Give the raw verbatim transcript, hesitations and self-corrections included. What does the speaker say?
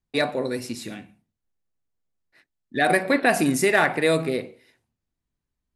por decisión. La respuesta sincera creo que